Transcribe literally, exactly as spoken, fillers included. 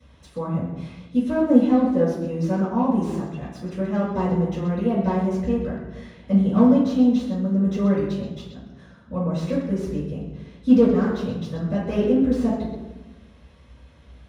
for him. He firmly held those views on all these subjects, which were held by the majority and by his paper, and he only changed them when the majority changed them. Or more strictly speaking, he did not change them, but they imperceptibly